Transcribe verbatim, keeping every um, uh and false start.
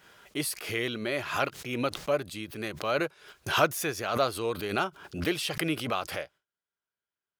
اس کھیل میں ہر قیمت پر جیتنے پر حد سے زیادہ زور دینا دل شکنی کی بات ہے۔